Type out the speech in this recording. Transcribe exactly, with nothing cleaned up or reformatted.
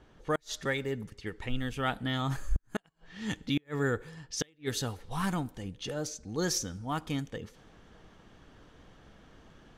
frustrated with your painters right now? Do you ever say to yourself, why don't they just listen? Why can't they